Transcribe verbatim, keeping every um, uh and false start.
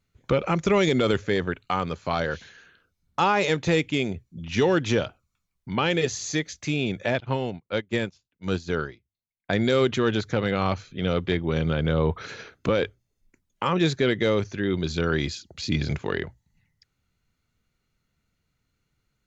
But I'm throwing another favorite on the fire. I am taking Georgia minus sixteen at home against Missouri. I know Georgia's coming off, you know, a big win. I know, but I'm just going to go through Missouri's season for you.